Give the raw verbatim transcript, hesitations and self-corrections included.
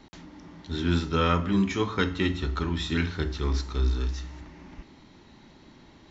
звезда, блин, че хотеть, я карусель хотел сказать.